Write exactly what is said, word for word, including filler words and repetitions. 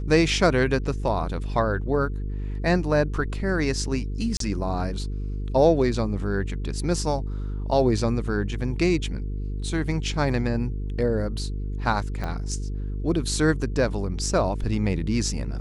They shuddered at the thought of hard work and led precariously easy lives, always on the verge of dismissal, always on the verge of engagement. Serving Chinamen, Arabs, half-castes would have served the devil himself had he made it easy enough.